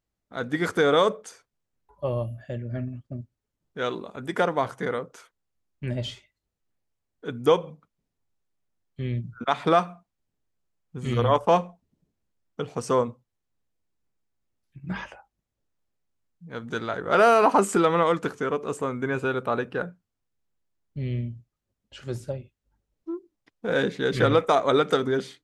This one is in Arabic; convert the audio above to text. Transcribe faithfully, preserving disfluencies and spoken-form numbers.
اديك اختيارات. اه حلو حلو. يلا اديك اربع اختيارات. ماشي. الدب، امم النحلة، امم الزرافة، الحصان. نحلة. يا ابن اللعيبة، انا انا حاسس لما انا قلت اختيارات اصلا الدنيا سهلت عليك يعني. امم شوف ازاي. ماشي ماشي، ولا امم انت ولا انت بتغش؟